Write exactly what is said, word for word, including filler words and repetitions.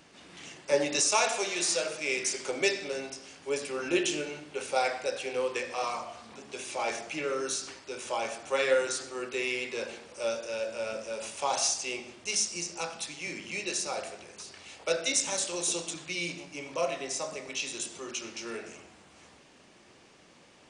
And you decide for yourself here, it's a commitment with religion, the fact that, you know, there are the five pillars, the five prayers per day, the uh, uh, uh, fasting. This is up to you. You decide for this. But this has also to be embodied in something which is a spiritual journey.